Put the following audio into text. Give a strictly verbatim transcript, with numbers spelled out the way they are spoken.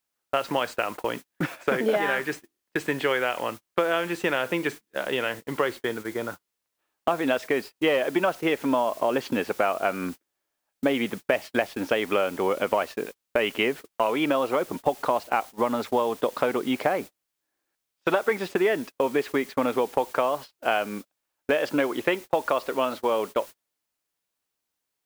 That's my standpoint. So, yeah. you know, just just enjoy that one. But I'm um, just, you know, I think just, uh, you know, embrace being a beginner. I think that's good. Yeah, it'd be nice to hear from our, our listeners about um, maybe the best lessons they've learned or advice that they give. Our emails are open, podcast at runnersworld dot co dot uk. So that brings us to the end of this week's Runners World podcast. Um, let us know what you think. Podcast at runnersworld dot co dot uk.